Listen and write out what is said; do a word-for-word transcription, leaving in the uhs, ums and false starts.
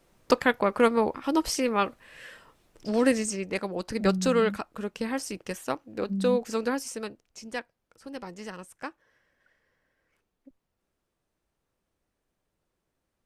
어떡할 거야? 그러면 한없이 막 우울해지지. 내가 뭐 어떻게 몇 조를 음, 가- 그렇게 할 수 있겠어? 몇 조 음. 그 정도 할 수 있으면 진작 손에 만지지 않았을까?